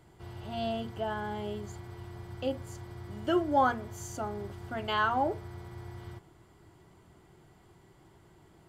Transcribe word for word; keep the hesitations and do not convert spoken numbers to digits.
Hey guys, it's the one song for now.